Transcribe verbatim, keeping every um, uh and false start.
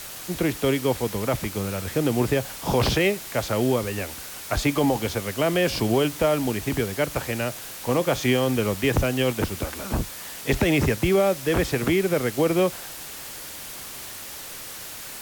Centro Histórico Fotográfico de la región de Murcia, José Casaú Avellán, así como que se reclame su vuelta al municipio de Cartagena con ocasión de los diez años de su traslado. Esta iniciativa debe servir de recuerdo